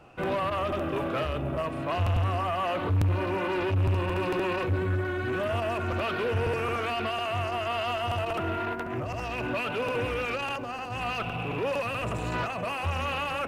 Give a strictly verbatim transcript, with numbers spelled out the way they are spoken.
Quando canta fago na fadura mar, na fadura mar, tua savar,